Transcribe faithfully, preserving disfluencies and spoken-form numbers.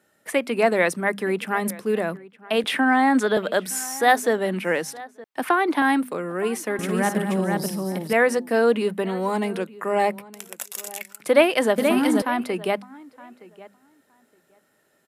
Say together as Mercury trines Pluto. A transit of obsessive interest. A fine time for research rabbit holes. If there is a code you've been wanting to crack, today is a fine time to get